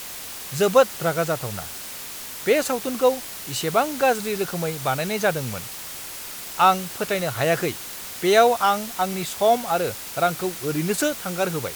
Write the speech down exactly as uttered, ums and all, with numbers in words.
जोबोद रागा जाथावना! बे सावथुनखौ इसेबां गाज्रि रोखोमै बानायनाय जादोंमोन। आं फोथायनो हायाखै बेयाव आं आंनि सम आरो रांखौ ओरैनोसो थांगारहोबाय!